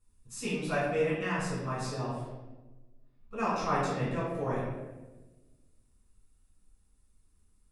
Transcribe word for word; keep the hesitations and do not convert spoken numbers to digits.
It seems I've made an ass of myself, but I'll try to make up for it.